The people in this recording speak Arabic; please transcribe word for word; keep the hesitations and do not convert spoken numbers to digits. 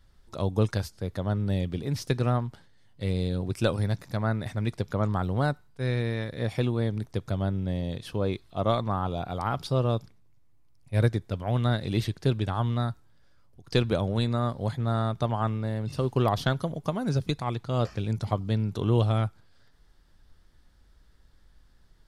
او جولكاست كمان بالانستغرام، وبتلاقوا هناك كمان احنا بنكتب كمان معلومات حلوة، بنكتب كمان شوي آرائنا على ألعاب صارت. يا ريت تتابعونا، الاشي كتير بيدعمنا وكتير بيقوينا، واحنا طبعا بنسوي كله عشانكم. وكمان اذا في تعليقات اللي انتوا حابين تقولوها